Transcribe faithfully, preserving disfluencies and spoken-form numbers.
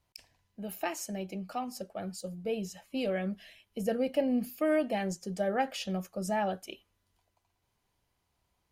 The fascinating consequence of Bayes' theorem is that we can infer against the direction of causality.